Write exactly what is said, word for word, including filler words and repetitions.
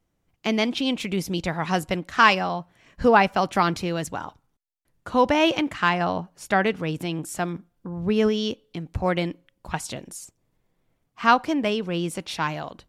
And then she introduced me to her husband, Kyle, who I felt drawn to as well. Kobe and Kyle started raising some really important questions. How can they raise a child